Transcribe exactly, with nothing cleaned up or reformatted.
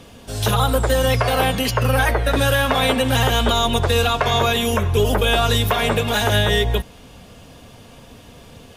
चाल तेरे करे डिस्ट्रैक्ट मेरे माइंड में, नाम तेरा पावे यूट्यूब वाली फाइंड में एक